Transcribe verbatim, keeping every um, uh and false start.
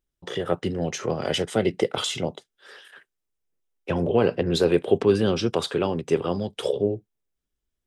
très rapidement, tu vois? À chaque fois, elle était archi lente et en gros, elle elle nous avait proposé un jeu parce que là, on était vraiment trop